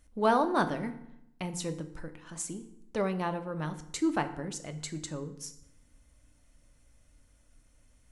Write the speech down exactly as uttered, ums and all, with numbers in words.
"Well, mother," answered the pert hussy, throwing out of her mouth two vipers and two toads.